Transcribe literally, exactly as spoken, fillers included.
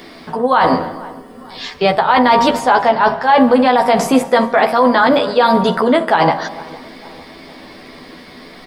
Akruan. Kenyataan Najib seakan-akan menyalahkan sistem perakaunan yang digunakan